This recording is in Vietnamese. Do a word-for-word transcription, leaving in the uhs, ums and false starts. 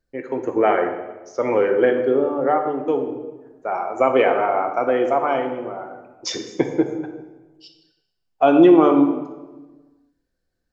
nhưng không thuộc lời, xong rồi lên cứ rap lung tung, giả ra vẻ là ta đây rap hay nhưng mà à, nhưng mà